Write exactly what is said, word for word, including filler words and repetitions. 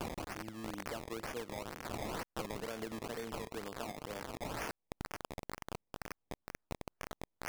quindi da questo è una grande differenza che ho notato.